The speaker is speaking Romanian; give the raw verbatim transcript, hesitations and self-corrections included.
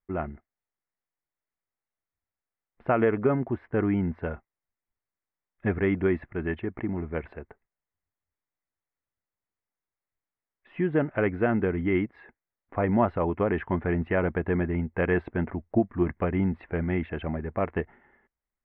plan. Să alergăm cu stăruință. Evrei doisprezece, primul verset. Susan Alexander Yates, faimoasă autoare și conferențiară pe teme de interes pentru cupluri, părinți, femei și așa mai departe,